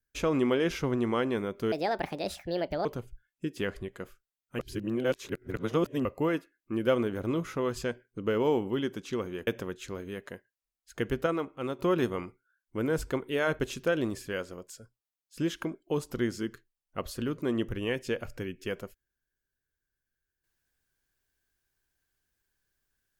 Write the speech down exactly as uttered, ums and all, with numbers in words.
обращал ни малейшего внимания на то дело проходящих мимо пилотов и техников. Они соединили беспокоить недавно вернувшегося с боевого вылета человека, этого человека. С капитаном Анатольевым в эн эском и а почитали не связываться. Слишком острый язык, абсолютное непринятие авторитетов.